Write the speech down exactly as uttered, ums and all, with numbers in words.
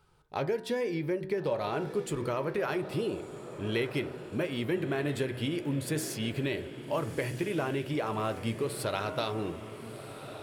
اگرچہ ایونٹ کے دوران کچھ رکاوٹیں آئی تھیں، لیکن میں ایونٹ مینیجر کی ان سے سیکھنے اور بہتری لانے کی آمادگی کو سراہتا ہوں۔